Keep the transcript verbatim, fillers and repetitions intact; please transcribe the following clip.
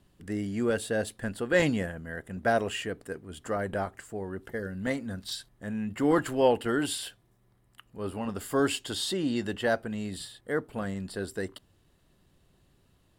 the U S S Pennsylvania, an American battleship that was dry docked for repair and maintenance. And George Walters was one of the first to see the Japanese airplanes as they